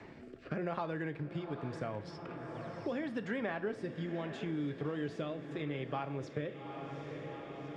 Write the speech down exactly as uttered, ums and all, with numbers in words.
I don't know how they're going to compete with themselves. Well, here's the dream address if you want to throw yourself in a bottomless pit.